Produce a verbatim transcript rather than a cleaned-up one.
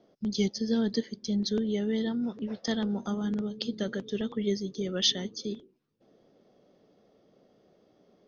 mu gihe tuzaba dufite inzu yaberamo ibitaramo abantu bakidagadura kugeza igihe bashakiye